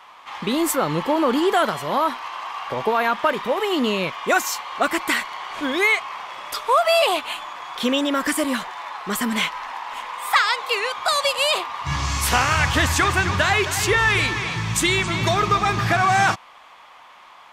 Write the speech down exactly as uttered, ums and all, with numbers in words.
ビンスは向こうのリーダーだぞ。ここはやっぱりトビーに。よし、分かった。え、トビー、君に任せるよ、政宗。サンキュー、トビー。さあ決勝戦だいいち試合、チームゴールドバンクからは